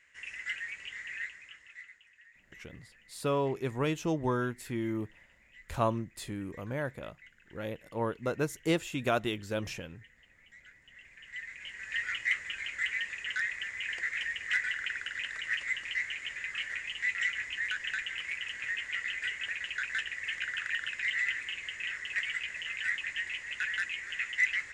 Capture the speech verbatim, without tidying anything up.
So if Rachel were to come to America, right? Or that's if she got the exemption.